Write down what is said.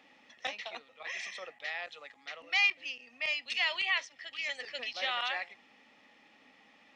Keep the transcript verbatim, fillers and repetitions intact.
Thank you. Do I get some sort of badge or like a medal? Maybe, maybe. We got, we have some cookies in the cookie jar.